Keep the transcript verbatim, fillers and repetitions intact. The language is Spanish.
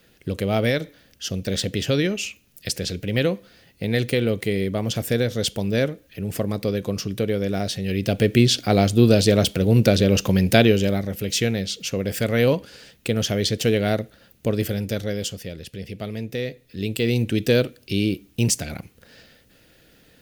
Lo que va a haber son tres episodios, este es el primero, en el que lo que vamos a hacer es responder en un formato de consultorio de la señorita Pepis a las dudas y a las preguntas y a los comentarios y a las reflexiones sobre C R O que nos habéis hecho llegar por diferentes redes sociales, principalmente LinkedIn, Twitter y Instagram.